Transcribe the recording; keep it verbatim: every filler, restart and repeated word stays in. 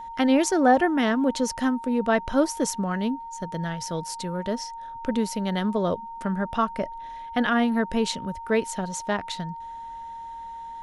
"And here's a letter, ma'am, which has come for you by post this morning," said the nice old stewardess, producing an envelope from her pocket and eyeing her patient with great satisfaction.